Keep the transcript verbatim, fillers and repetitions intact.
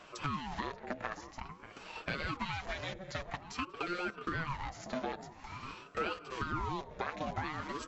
to that capacity. And I believe we need to particularly bring this to it. Right now, Black and Brown is